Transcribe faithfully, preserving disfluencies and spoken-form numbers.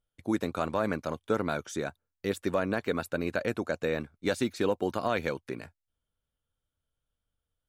Ei kuitenkaan vaimentanut törmäyksiä, esti vain näkemästä niitä etukäteen ja siksi lopulta aiheutti ne.